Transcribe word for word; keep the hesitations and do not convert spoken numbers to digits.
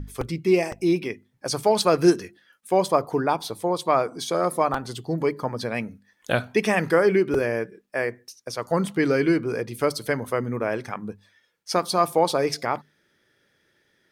Fordi det er ikke, altså forsvaret ved det. Forsvaret kollapser, forsvaret sørger for, at Antetokounmpo ikke kommer til ringen. Ja. Det kan han gøre i løbet af, af altså grundspillet i løbet af de første femogfyrre minutter af alle kampe. Så, så er forsvaret ikke skarpt.